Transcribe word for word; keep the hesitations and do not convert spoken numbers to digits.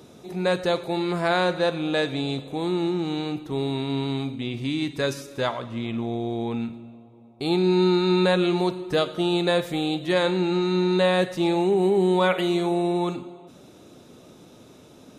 فتنتكم هذا الذي كنتم به تستعجلون إن المتقين في جنات وعيون